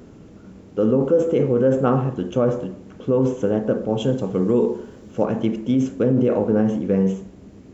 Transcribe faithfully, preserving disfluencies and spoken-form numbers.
the local stakeholders now have the choice to close selected portions of the road for activities when they organise events